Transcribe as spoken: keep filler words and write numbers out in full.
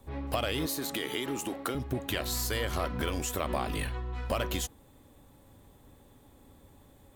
Para esses guerreiros do campo que a Serra Grãos trabalha, para que